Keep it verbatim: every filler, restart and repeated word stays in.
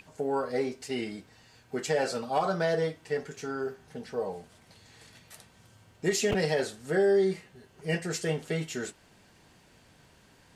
four A T, which has an automatic temperature control. This unit has very interesting features.